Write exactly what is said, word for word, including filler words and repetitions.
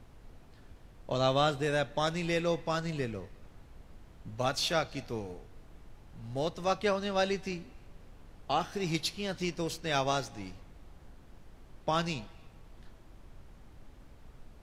और आवाज दे रहा है पानी ले लो, पानी ले लो। बादशाह की तो मौत वाक़या होने वाली थी, आखिरी हिचकियां थी, तो उसने आवाज दी पानी।